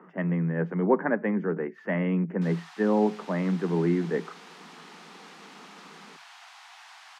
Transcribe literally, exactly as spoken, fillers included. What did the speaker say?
attending this? I mean, what kind of things are they saying? Can they still claim to believe that